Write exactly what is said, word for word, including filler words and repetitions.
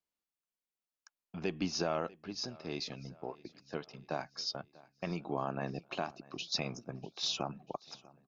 The bizarre presentation importing thirteen ducks, an iguana and a platypus changed the mood somewhat.